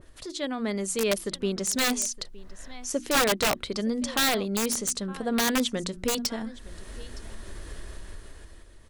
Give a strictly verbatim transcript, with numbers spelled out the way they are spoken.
After General Menesius had been dismissed, Sophia adopted an entirely new system for the management of Peter.